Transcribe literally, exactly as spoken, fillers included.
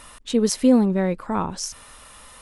She was feeling very cross.